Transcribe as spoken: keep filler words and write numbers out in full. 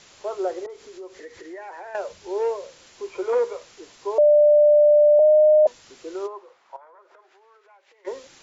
पर लगने की जो प्रक्रिया है वो कुछ लोग इसको कुछ लोग